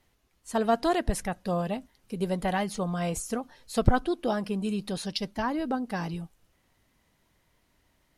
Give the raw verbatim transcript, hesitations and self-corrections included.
Salvatore Pescatore, che diventerà il suo maestro, soprattutto anche in diritto societario e bancario.